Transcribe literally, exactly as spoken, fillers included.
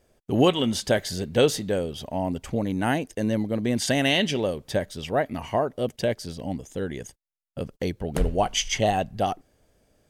The Woodlands, Texas at Do-Si-Do's on the twenty-ninth, and then we're going to be in San Angelo, Texas, right in the heart of Texas on the thirtieth of April. Go to watch chad dot